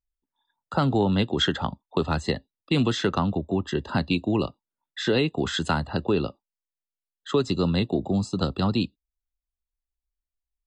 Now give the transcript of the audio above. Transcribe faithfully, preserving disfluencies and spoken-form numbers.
看过美股市场会发现，并不是港股估值太低估了，是 A 股实在太贵了。说几个美股公司的标的。